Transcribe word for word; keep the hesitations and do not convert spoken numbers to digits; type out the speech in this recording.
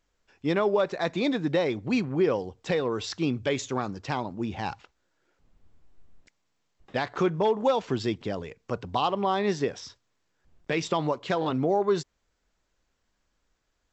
You know what? At the end of the day, we will tailor a scheme based around the talent we have. That could bode well for Zeke Elliott. But the bottom line is this. Based on what Kellen Moore was